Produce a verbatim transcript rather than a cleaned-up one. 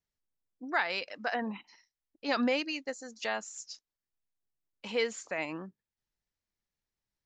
Right. But and you know, maybe this is just his thing